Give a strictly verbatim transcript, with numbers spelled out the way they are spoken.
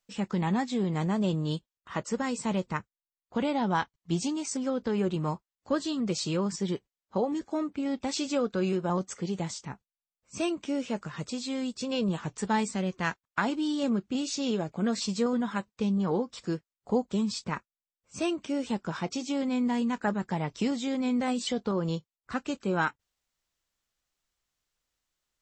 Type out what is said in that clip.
ひゃくななじゅうななねんに発売された。これらはビジネス用途よりも個人で使用するホームコンピュータ市場という場を作り出した。せんきゅうひゃくはちじゅういちねんに発売された アイビーエムピーシー はこの市場の発展に大きく貢献した。せんきゅうひゃくはちじゅうねんだいなかばからきゅうじゅうねんだい初頭にかけては